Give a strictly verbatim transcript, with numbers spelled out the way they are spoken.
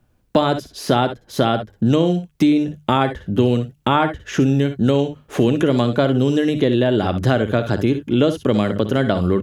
पांच सात सात णव तीन आठ दोन आठ शुन्य णव फोन क्रमांकार नोंदणी केल्ल्या लाभधारका खातीर लस प्रमाणपत्रां डावनलोड